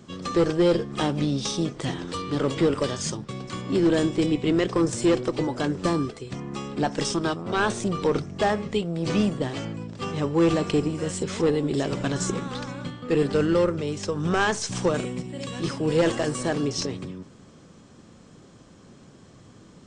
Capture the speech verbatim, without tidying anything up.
perder a mi hijita me rompió el corazón. Y durante mi primer concierto como cantante, la persona más importante en mi vida, mi abuela querida, se fue de mi lado para siempre. Pero el dolor me hizo más fuerte y juré alcanzar mi sueño.